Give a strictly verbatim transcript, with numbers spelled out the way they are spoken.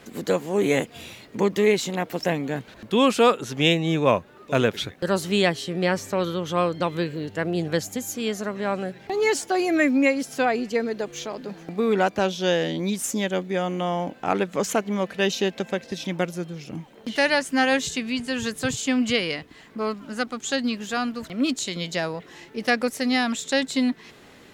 Budowuje, buduje się na potęgę. Dużo zmieniło na lepsze. Rozwija się miasto, dużo nowych tam inwestycji jest robionych. Nie stoimy w miejscu, a idziemy do przodu. Były lata, że nic nie robiono, ale w ostatnim okresie to faktycznie bardzo dużo. I teraz nareszcie widzę, że coś się dzieje, bo za poprzednich rządów nic się nie działo. I tak oceniałam Szczecin.